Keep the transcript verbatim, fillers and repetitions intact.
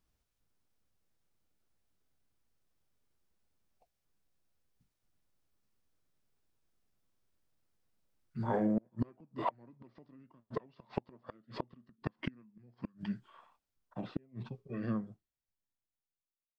ما هو انا كنت مريت بالفتره دي، كانت اوسخ فتره في حياتي، فتره التفكير المفرط دي، حرفيا فتره اهانه.